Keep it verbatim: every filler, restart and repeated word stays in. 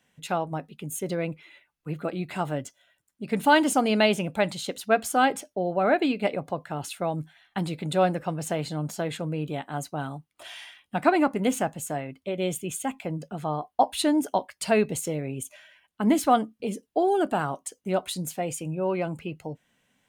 child might be considering, we've got you covered. You can find us on the Amazing Apprenticeships website or wherever you get your podcast from, and you can join the conversation on social media as well. Now, coming up in this episode, it is the second of our Options October series. And this one is all about the options facing your young people.